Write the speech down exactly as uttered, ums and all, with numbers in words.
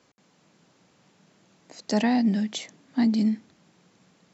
вторая дочь один